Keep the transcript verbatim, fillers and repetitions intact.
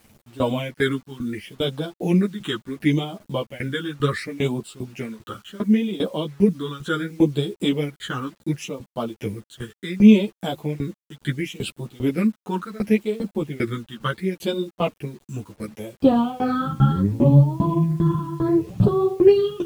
জমায়েতের উপর নিষেধাজ্ঞা, অন্যদিকে প্রতিমা বা প্যান্ডেলের দর্শনে উৎসুক জনতা। সব মিলিয়ে অদ্ভুত দোলাচলের মধ্যে এবার শারদ উৎসব পালিত হচ্ছে। এ নিয়ে এখন একটি বিশেষ প্রতিবেদন কলকাতা থেকে। প্রতিবেদনটি পাঠিয়েছেন পার্থ মুখোপাধ্যায়।